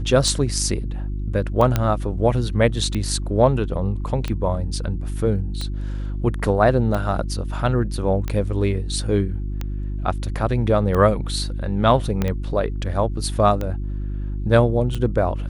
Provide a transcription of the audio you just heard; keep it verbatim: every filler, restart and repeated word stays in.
justly said that one half of what His Majesty squandered on concubines and buffoons would gladden the hearts of hundreds of old cavaliers who, after cutting down their oaks and melting their plate to help his father, now wandered about